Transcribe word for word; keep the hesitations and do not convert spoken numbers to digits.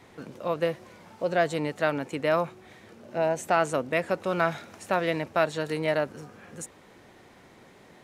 Ovde odrađen je travnati deo, staza od behatona, stavljen je par žardinjera